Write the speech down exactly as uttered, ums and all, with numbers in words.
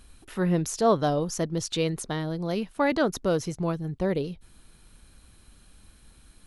For him still, though, said Miss Jane smilingly, for I don't suppose he's more than thirty.